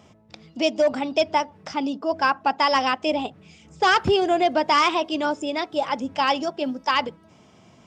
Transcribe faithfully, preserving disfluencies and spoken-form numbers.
वे दो घंटे तक खनिकों का पता लगाते रहे। साथ ही उन्होंने बताया है कि नौसेना के अधिकारियों के मुताबिक